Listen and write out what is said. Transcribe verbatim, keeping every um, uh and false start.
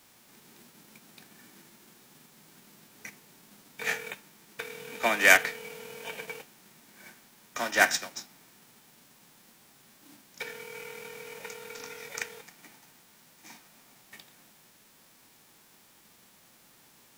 Calling Jack. Calling Jack's Films.